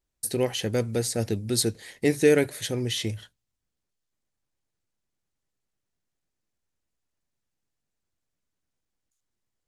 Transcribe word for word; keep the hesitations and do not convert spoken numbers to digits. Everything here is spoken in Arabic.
تروح شباب بس هتتبسط. انت ايه رايك في شرم الشيخ؟